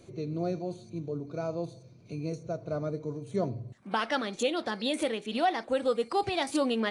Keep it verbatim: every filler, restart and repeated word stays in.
de nuevos involucrados en esta trama de corrupción. Vaca Mancheno también se refirió al acuerdo de cooperación en materia